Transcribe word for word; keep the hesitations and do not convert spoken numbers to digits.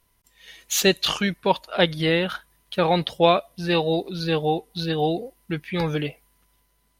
sept rue Porte Aguière, quarante-trois, zéro zéro zéro, Le Puy-en-Velay